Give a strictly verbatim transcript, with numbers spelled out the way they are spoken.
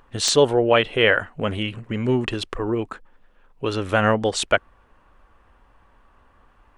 His silver-white hair, when he removed his peruke, was a venerable spectre.